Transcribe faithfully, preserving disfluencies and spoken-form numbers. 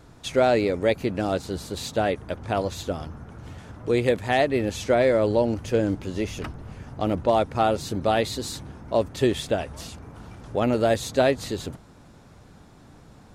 Australia recognises the state of Palestine. We have had in Australia a long-term position on a bipartisan basis of two states. One of those states is